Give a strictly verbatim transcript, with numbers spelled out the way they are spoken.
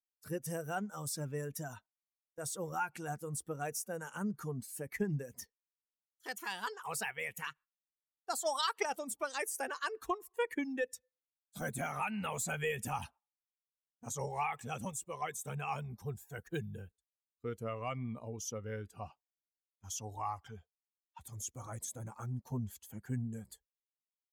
»Tritt heran, Auserwählter! Das Orakel hat uns bereits deine Ankunft verkündet.« »Tritt heran, Auserwählter! Das Orakel hat uns bereits deine Ankunft verkündet.« »Tritt heran, Auserwählter! Das Orakel hat uns bereits deine Ankunft verkündet.« »Tritt heran, Auserwählter! Das Orakel hat uns bereits deine Ankunft verkündet.«